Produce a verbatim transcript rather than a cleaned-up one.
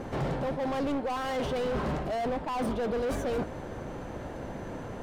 Então, como a linguagem, é, no caso de adolescentes,